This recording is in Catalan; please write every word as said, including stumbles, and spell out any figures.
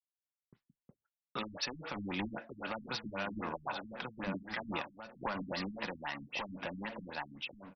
La seva família es va traslladar d'Europa, es va traslladar a Cària quan tenia tres anys.